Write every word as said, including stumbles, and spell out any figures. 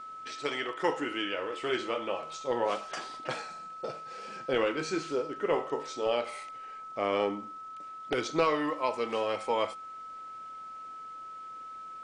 It's turning into a cookery video, it's really about knives. Alright. Anyway, this is the, the good old cook's knife. Um, there's no other knife I